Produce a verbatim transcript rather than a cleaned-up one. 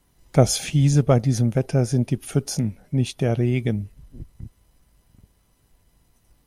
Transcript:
Das Fiese bei diesem Wetter sind die Pfützen, nicht der Regen.